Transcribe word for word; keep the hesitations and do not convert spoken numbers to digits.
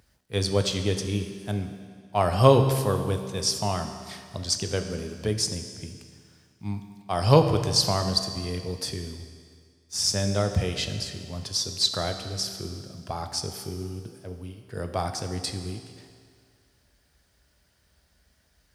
is what you get to eat. And our hope for with this farm, I'll just give everybody the big sneak peek. Our hope with this farm is to be able to send our patients who want to subscribe to this food a box of food a week or a box every two weeks.